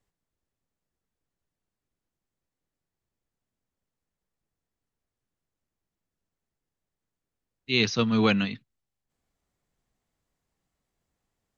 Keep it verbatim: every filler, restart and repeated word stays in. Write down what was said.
Sí, eso es muy bueno.